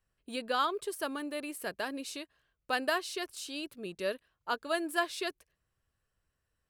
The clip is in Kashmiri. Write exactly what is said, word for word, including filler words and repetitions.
یہِ گام چھُ سمنٛدری سطح نِشہِ پنٛداہ شیتھ شیت میٹر اکونزاہ شیتھ